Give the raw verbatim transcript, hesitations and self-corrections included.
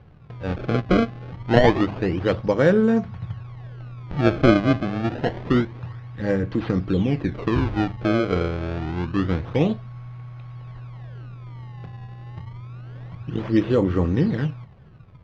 Là je fais Jacques Brel. Je fais vous forfait euh, tout simplement quelque chose pour euh, deux enfants. Je suis sûr que j'en ai, hein.